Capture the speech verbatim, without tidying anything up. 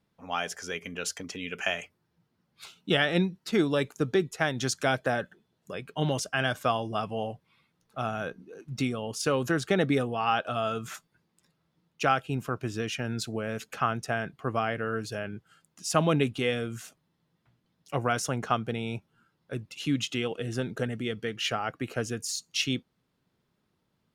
wise because they can just continue to pay. Yeah, and two, like the Big Ten just got that like almost N F L level uh, deal. So there's going to be a lot of jockeying for positions with content providers and someone to give a wrestling company a huge deal isn't going to be a big shock because it's cheap